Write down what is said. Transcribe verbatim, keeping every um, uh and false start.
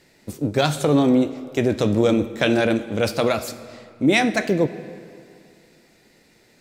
w gastronomii, kiedy to byłem kelnerem w restauracji. Miałem takiego